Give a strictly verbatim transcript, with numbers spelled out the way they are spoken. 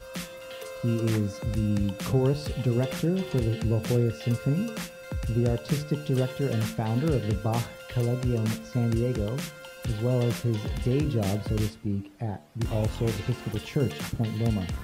He is the chorus director for the La Jolla Symphony, the artistic director and founder of the Bach Collegium San Diego, as well as his day job, so to speak, at the All Souls Episcopal Church, Point Loma.